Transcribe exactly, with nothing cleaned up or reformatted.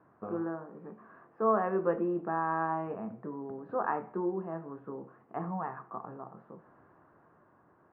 popular, is it? So everybody buy and do. So I do have also. At home I got a lot also.